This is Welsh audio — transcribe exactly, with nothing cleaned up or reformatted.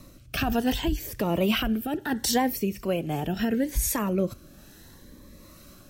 Cafodd y rheithgor ei hanfon adref ddydd Gwener oherwydd salwch.